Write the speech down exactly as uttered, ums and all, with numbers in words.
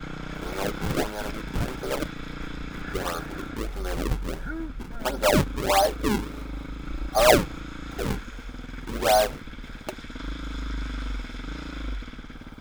Alright, you guys.